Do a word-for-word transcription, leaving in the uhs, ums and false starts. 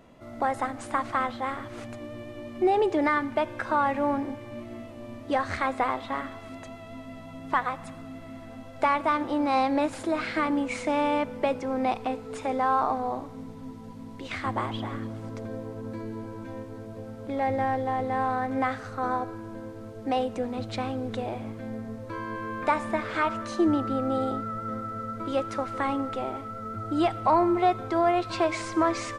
بازم سفر رفت، نمیدونم به کارون یا خزر رفت. فقط دردم اینه مثل همیشه بدون اطلاع و بیخبر رفت. لا لا لا لا نخواب میدون جنگه، دست هر کی میبینی یه تفنگه، یه عمر دور چشماش